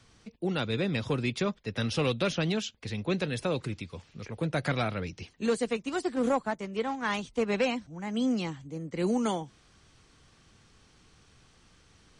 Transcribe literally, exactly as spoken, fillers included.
Una bebé, mejor dicho, de tan solo dos años, que se encuentra en estado crítico. Nos lo cuenta Carla Larrabeiti. Los efectivos de Cruz Roja atendieron a este bebé, una niña de entre uno